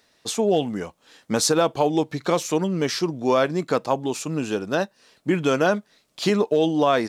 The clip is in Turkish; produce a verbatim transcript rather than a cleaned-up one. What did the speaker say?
olmuyor. Mesela Pablo Picasso'nun meşhur Guernica tablosunun üzerine bir dönem Kill All Lies